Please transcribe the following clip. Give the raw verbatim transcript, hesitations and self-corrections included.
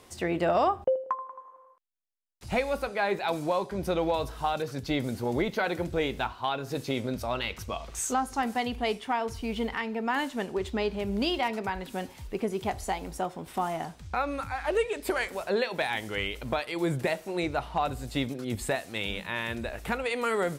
Mystery door. Hey, what's up guys, and welcome to the world's hardest achievements, where we try to complete the hardest achievements on Xbox. Last time Benny played Trials Fusion Anger Management, which made him need anger management because he kept setting himself on fire. Um, I did get too, well, a little bit angry, but it was definitely the hardest achievement you've set me, and kind of in my re